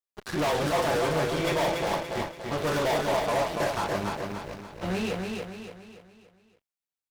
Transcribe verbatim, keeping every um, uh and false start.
คือเราเข้าใจว่าคนที่ไม่บอกก่อนมันควรจะบอกก่อนเพราะว่าจะถามกันมาเฮ้ย